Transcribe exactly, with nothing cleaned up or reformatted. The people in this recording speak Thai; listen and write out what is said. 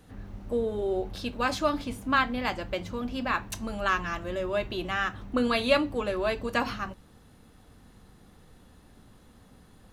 กูคิดว่าช่วงคริสต์มาสนี่แหละจะเป็นช่วงที่แบบมึงลางานไว้เลยเว้ยปีหน้ามึงมาเยี่ยมกูเลยเว้ยกูจะพา